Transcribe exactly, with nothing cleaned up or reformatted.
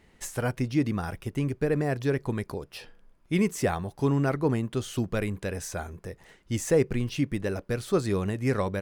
Strategie di marketing per emergere come coach. Iniziamo con un argomento super interessante, i sei principi della persuasione di Robert